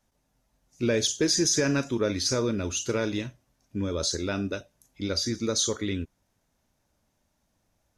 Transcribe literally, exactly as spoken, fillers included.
La especie se ha naturalizado en Australia, Nueva Zelanda y las Islas Sorlingas.